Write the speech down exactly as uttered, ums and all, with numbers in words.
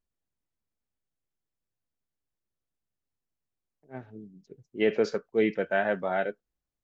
हाँ, ये तो सबको ही पता है, भारत